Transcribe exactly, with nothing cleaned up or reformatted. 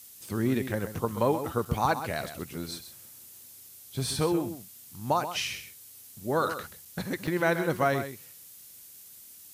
three to kind of promote her podcast, which was just so much work. Can you imagine if I